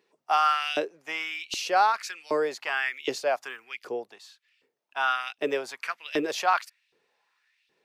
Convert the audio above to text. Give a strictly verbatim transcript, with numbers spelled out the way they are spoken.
Uh, the Sharks and Warriors game yesterday afternoon, we called this. Uh, and there was a couple, of, and the Sharks